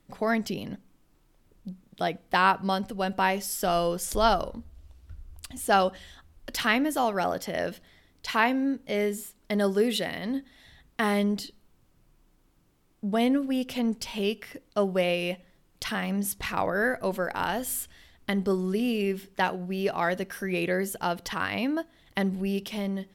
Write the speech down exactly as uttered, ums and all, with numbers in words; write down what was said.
quarantine. Like that month went by so slow. So time is all relative. Time is an illusion. And when we can take away time's power over us and believe that we are the creators of time and we can